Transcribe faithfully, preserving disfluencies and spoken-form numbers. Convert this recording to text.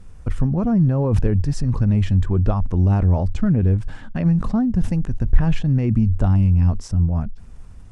But from what I know of their disinclination to adopt the latter alternative, I am inclined to think that the passion may be dying out somewhat.